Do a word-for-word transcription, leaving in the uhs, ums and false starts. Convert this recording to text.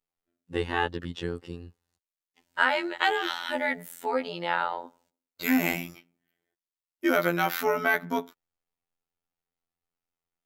They had to be joking. I'm at one hundred forty now. Dang. You have enough for a MacBook?